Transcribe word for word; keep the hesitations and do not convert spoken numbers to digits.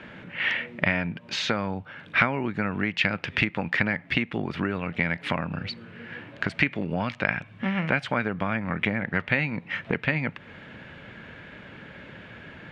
And so how are we going to reach out to people and connect people with real organic farmers? Because people want that. Mm-hmm. That's why they're buying organic. They're paying, they're paying a